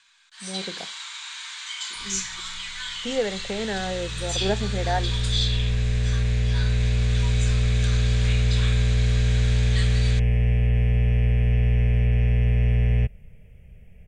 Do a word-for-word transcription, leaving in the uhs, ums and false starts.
muy rica. Sí, de berenjena, de, de verduras en general.